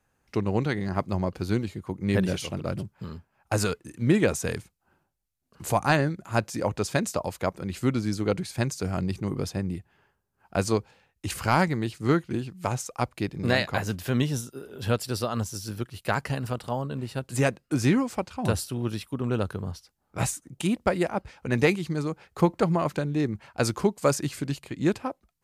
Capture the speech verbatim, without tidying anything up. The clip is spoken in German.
Stunde runtergegangen, habe nochmal persönlich geguckt, neben der Strandleitung. Hm. Also mega safe. Vor allem hat sie auch das Fenster aufgehabt und ich würde sie sogar durchs Fenster hören, nicht nur übers Handy. Also ich frage mich wirklich, was abgeht in ihrem naja, Kopf. Also für mich ist, hört sich das so an, dass sie wirklich gar kein Vertrauen in dich hat. Sie hat zero Vertrauen. Dass du dich gut um Lilla kümmerst. Was geht bei ihr ab? Und dann denke ich mir so, guck doch mal auf dein Leben. Also guck, was ich für dich kreiert habe